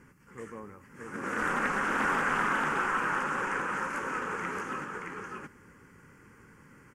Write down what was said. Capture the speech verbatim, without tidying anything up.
Pro bono.